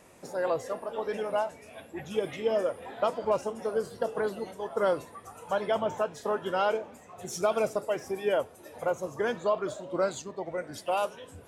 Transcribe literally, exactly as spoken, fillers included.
essa relação para poder melhorar o dia a dia da população que muitas vezes fica presa no, no trânsito. Maringá é uma cidade extraordinária, precisava dessa parceria para essas grandes obras estruturantes junto ao governo do Estado.